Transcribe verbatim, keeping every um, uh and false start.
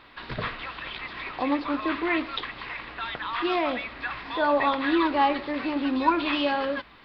Almost went to a break. Yay! So, um, yeah, guys, there's gonna be more videos.